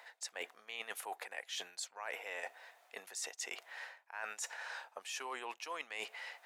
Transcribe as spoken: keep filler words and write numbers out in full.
to make meaningful connections right here in the city. And I'm sure you'll join me